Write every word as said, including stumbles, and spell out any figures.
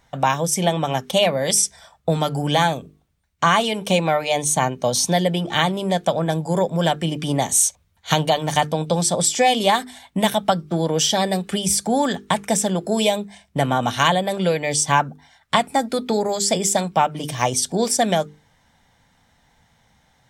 trabaho silang mga carers o magulang. Ayon kay Marian Santos na labing anim na taon ng guro mula Pilipinas. Hanggang nakatungtong sa Australia, nakapagturo siya ng preschool at kasalukuyang namamahala ng Learners Hub at nagtuturo sa isang public high school sa Melbourne.